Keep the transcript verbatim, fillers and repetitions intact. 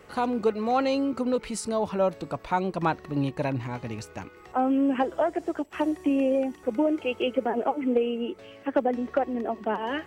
Kam good morning kumnu pisngau halor tu kapang kamat pengikiran ha kadistam. Um halor tu kapang ti kebun ke ke bang ong le ha kabali kot nan ong ba